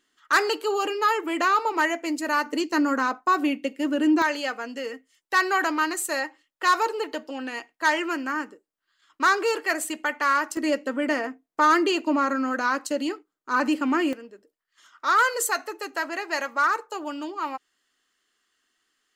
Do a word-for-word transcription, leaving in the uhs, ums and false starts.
அன்னைக்கு ஒரு நாள் விடாம மழை பெஞ்ச ராத்திரி தன்னோட அப்பா வீட்டுக்கு விருந்தாளியா வந்து தன்னோட மனச கவர்ந்துட்டு போன கள்வன் தான் அது. மங்கையர்க்கரசி பட்ட ஆச்சரியத்தை விட பாண்டியகுமாரனோட ஆச்சரியம் அதிகமா இருந்தது. ஆண் சத்தத்தை தவிர வேற வார்த்தை ஒன்னும் அவன்